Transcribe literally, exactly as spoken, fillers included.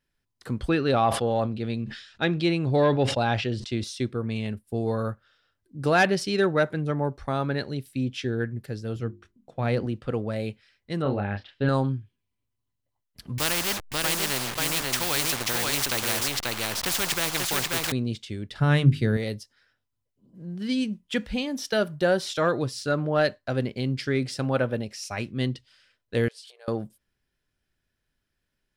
completely awful. I'm giving, I'm getting horrible flashes to Superman four. Glad to see their weapons are more prominently featured because those were quietly put away in the last film. But I did, but I didn't find any choice at the very least, I guess, least, I guess, to switch back and forth between these two time periods. The Japan stuff does start with somewhat of an intrigue, somewhat of an excitement. There's, you know,